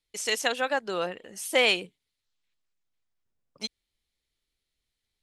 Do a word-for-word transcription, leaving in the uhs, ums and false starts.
Isso, esse é o jogador. Sei.